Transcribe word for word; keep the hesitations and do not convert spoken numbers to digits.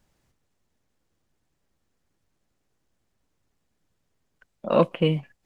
Okay.